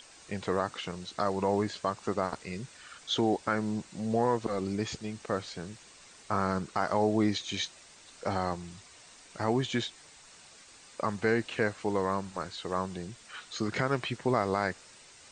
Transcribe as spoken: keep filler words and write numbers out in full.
interactions, I would always factor that in. So I'm more of a listening person, and I always just um I always just I'm very careful around my surroundings. So the kind of people I like